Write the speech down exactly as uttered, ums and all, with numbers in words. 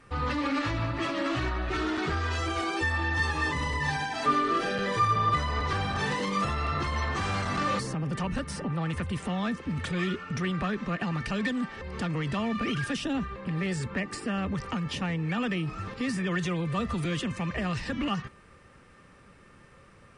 Some of the top hits of nineteen fifty-five include Dreamboat by Al McCogan, Dungaree Doll by Eddie Fisher, and Les Baxter with Unchained Melody. Here's the original vocal version from Al Hibbler.